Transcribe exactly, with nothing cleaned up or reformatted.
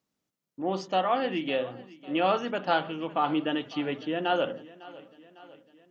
مستراحه دیگه، نیازی به تحقیق و فهمیدن کی به کیه نداره.